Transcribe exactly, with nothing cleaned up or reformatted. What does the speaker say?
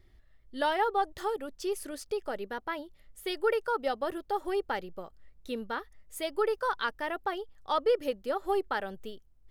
ଲୟବଦ୍ଧ ରୁଚି ସୃଷ୍ଟି କରିବା ପାଇଁ ସେଗୁଡ଼ିକ ବ୍ୟବହୃତ ହୋଇପାରିବ କିମ୍ବା ସେଗୁଡ଼ିକ ଆକାର ପାଇଁ ଅବିଭେଦ୍ୟ ହୋଇପାରନ୍ତି ।